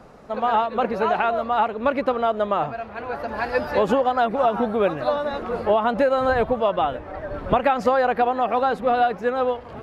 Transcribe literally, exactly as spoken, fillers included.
ما مركز saddexaadna ma arag markii tabnaadna ma oo suuqan aan ku aan ku gubanay oo hantidaana ay ku baabaaday markaan soo yara kabanno xogaa isku hagaajinaybo